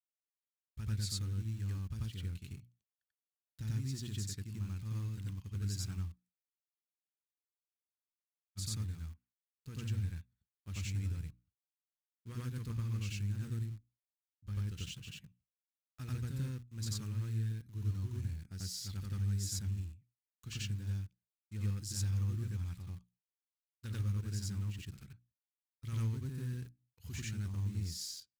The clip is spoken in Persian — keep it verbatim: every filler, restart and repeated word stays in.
بدنسالاری یا پاتریارکی، تبعیض جنسیتی مردها در مقابل زنها. امثال اینا تا جای آشنایی داریم و اگر تا به حال آشنایی نداریم باید داشته باشیم. البته مثالهای گوناگون از رفتارهای سمی، کشنده یا زهرآلود مردها در برابر زنها وجود داره. روابط خشونت آمیز